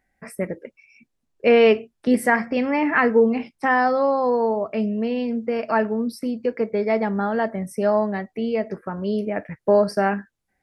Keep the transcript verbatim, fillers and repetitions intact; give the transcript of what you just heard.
hacerte. Eh, quizás tienes algún estado en mente o algún sitio que te haya llamado la atención a ti, a tu familia, a tu esposa.